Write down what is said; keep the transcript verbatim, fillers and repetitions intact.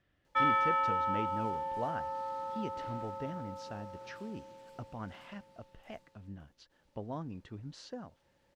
Timmy Tiptoes made no reply. He had tumbled down inside the tree, upon half a peck of nuts belonging to himself.